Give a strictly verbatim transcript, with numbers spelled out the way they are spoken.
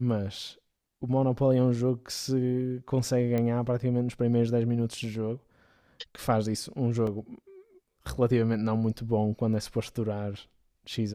mas o Monopoly é um jogo que se consegue ganhar praticamente nos primeiros dez minutos de jogo, que faz disso um jogo relativamente não muito bom quando é suposto durar X